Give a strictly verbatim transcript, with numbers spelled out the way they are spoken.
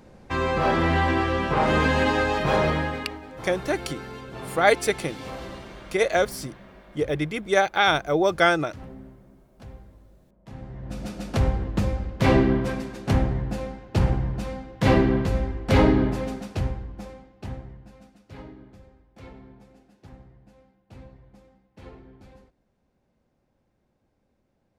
Kentucky Fried Chicken K F C yɛ adidibea a ɛwɔ Ghana.